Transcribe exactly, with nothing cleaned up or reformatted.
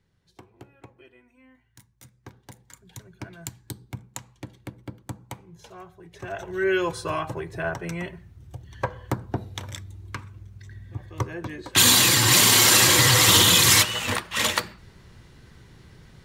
Just a little bit in here. I'm just gonna kind of softly tap, real softly tapping it off those edges.